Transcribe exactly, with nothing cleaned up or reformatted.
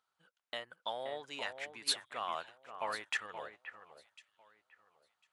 And all the attributes of God are eternal.